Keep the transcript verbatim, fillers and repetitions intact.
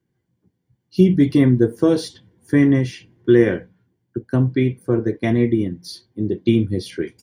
He became the first Finnish player to compete for the Canadiens in team history.